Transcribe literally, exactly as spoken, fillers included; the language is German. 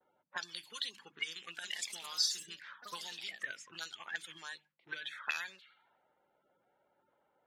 haben ein Recruiting-Problem und dann erstmal rausfinden, woran liegt das? Und dann auch einfach mal die Leute fragen.